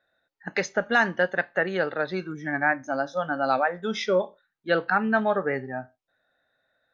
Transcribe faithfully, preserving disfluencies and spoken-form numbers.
Aquesta planta tractaria els residus generats a la zona de la Vall d'Uixó i el Camp de Morvedre.